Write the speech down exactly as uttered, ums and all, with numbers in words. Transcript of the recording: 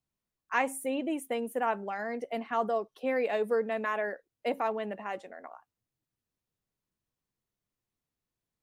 I see these things that I've learned and how they'll carry over no matter if I win the pageant or not.